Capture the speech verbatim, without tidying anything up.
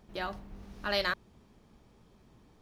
เดี๋ยวอะไรนะ